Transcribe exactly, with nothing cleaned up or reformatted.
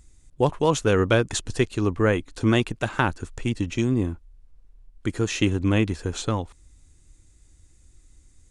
What was there about this particular break to make it the hat of Peter Junior? Because she had made it herself.